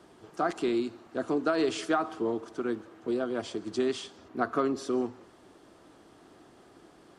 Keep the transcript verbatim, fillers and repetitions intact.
takiej, jaką daje światło, które pojawia się gdzieś na końcu